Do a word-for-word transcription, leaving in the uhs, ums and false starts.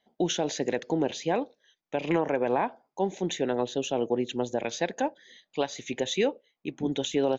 Usa el secret comercial per no revelar com funcionen els seus algoritmes de recerca, classificació i puntuació de les